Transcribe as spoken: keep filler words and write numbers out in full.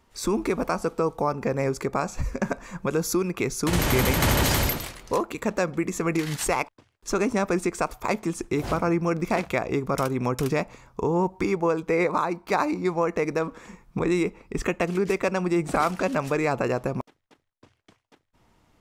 सूंघ के बता सकते हो कौन गन है उसके पास मतलब सुन के सूंघ के नहीं। ओके खत्म, BT seventy sac. So guys यहाँ पर इसे एक साथ फाइव किल्स। एक बार और इमोट दिखाए क्या, एक बार और इमोट हो जाए। ओपी बोलते हैं भाई, क्या ही इमोट एकदम। मुझे ये इसका टकलू देखकर ना मुझे एग्जाम का नंबर याद आ जाता है।